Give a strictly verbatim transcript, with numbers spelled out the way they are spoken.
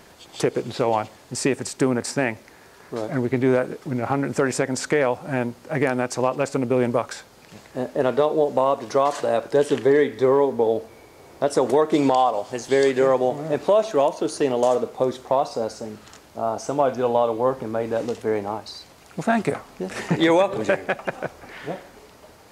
tip it and so on, and see if it's doing its thing. Right. And we can do that in a one hundred thirty second scale, and again, that's a lot less than a billion bucks. And, and I don't want Bob to drop that, but that's a very durable, that's a working model. It's very durable. Oh, yeah. And plus, you're also seeing a lot of the post-processing. Uh, somebody did a lot of work and made that look very nice. Well, thank you. Yeah. You're welcome, Jerry. Yeah.